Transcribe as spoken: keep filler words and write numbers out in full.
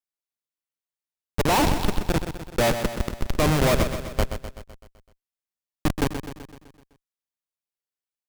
that somewhat